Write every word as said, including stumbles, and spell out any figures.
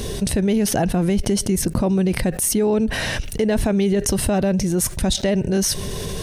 Und für mich ist einfach wichtig, diese Kommunikation in der Familie zu fördern, dieses Verständnis